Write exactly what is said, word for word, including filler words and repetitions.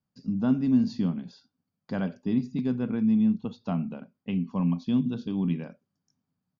dan dimensiones, características de rendimiento estándar e información de seguridad.